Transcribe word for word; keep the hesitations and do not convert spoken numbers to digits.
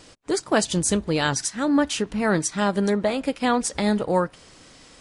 This question simply asks how much your parents have in their bank accounts and or